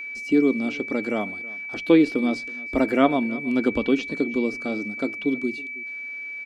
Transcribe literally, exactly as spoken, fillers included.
тестируем наши программы. А что, если у нас программа многопоточная, как было сказано? Как тут быть?